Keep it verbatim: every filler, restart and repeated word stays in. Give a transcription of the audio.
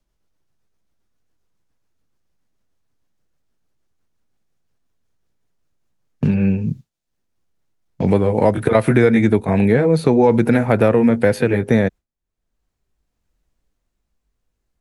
हम्म। और बताओ, अभी ग्राफिक डिजाइनिंग की तो काम गया है बस, वो अब इतने हजारों में पैसे लेते हैं।